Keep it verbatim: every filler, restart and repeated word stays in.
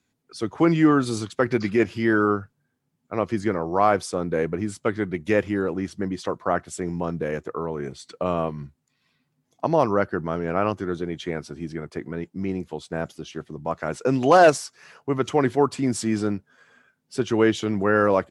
so Quinn Ewers is expected to get here. I don't know if he's going to arrive Sunday, but he's expected to get here at least maybe start practicing Monday at the earliest. Um, I'm on record, my man. I don't think there's any chance that he's going to take many meaningful snaps this year for the Buckeyes, unless we have a twenty fourteen season situation where, like